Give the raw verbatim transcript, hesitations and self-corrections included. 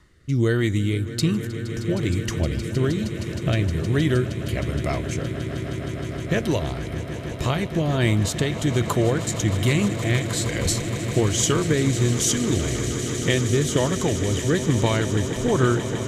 February the eighteenth, twenty twenty-three. I'm your reader, Kevin Boucher. Headline: Pipelines take to the courts to gain access for surveys in Siouxland. And this article was written by reporter